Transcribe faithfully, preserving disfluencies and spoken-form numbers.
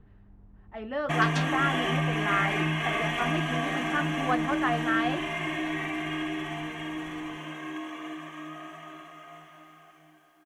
ไอ้เลิกรักไม่ได้เนี่ยไม่เป็นไรแต่อย่าทำให้ชีวิตมันข้ามควรเข้าใจไหม